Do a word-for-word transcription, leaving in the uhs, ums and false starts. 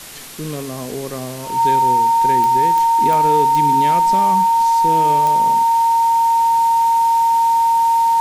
până la ora zero treizeci, iar dimineața să